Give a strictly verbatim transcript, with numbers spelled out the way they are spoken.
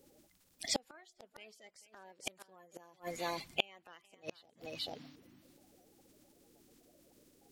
So first, the basics of influenza and vaccination.